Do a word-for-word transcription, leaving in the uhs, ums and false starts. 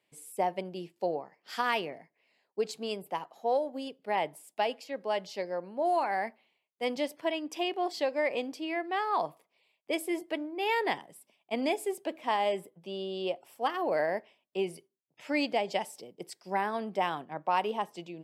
seventy-four, higher, which means that whole wheat bread spikes your blood sugar more than just putting table sugar into your mouth. This is bananas. And this is because the flour is pre-digested. It's ground down. Our body has to do